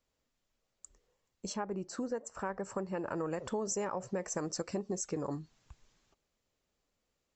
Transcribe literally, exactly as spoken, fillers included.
Ich habe die Zusatzfrage von Herrn Agnoletto sehr aufmerksam zur Kenntnis genommen.